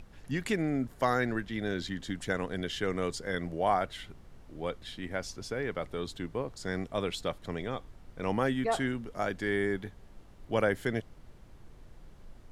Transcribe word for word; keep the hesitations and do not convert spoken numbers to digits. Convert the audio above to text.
You can find Regina's YouTube channel in the show notes and watch what she has to say about those two books and other stuff coming up. And on my YouTube, yep. I did what I finished